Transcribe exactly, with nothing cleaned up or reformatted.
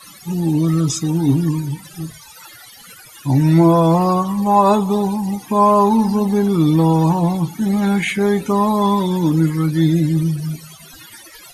ورسوله أما بعد فأعوذ بالله من الشيطان الرجيم